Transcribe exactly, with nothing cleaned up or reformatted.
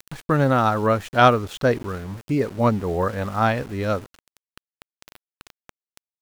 Washburn and I rushed out of the stateroom, he at one door and I at the other.